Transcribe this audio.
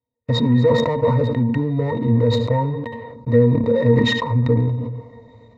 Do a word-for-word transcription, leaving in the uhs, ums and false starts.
As a result, Starbucks has to do more in response than the average company.